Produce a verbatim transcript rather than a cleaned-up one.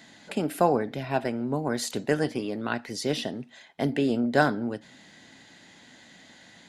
looking forward to having more stability in my position and being done with